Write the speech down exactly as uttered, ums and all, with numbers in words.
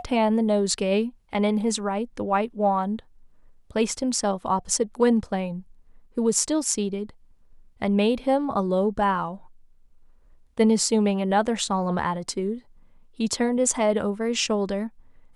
hand the nosegay, and in his right the white wand, placed himself opposite Gwynplaine, who was still seated, and made him a low bow. Then, assuming another solemn attitude, he turned his head over his shoulder